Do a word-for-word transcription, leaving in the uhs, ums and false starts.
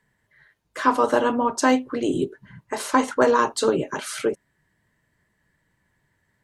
Cafodd yr amodau gwlyb effaith weladwy ar ffrwythau.